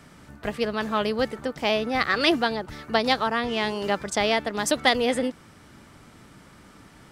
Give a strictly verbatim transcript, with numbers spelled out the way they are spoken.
Perfilman Hollywood itu kayaknya aneh banget. Banyak orang yang nggak percaya, termasuk Tania sendiri.